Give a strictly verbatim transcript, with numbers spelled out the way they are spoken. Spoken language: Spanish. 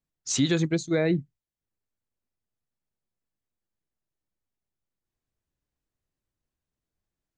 Sí, yo siempre estuve ahí.